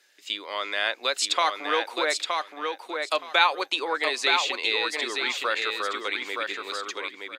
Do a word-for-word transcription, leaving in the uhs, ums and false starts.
with you on that. Let's talk real quick. Let's talk real quick about what the organization is. Do a refresher for everybody who maybe didn't listen to it.